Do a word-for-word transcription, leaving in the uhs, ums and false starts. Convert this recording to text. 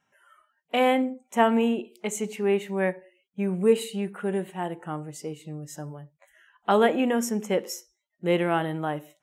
And tell me a situation where you wish you could have had a conversation with someone. I'll let you know some tips later on in life.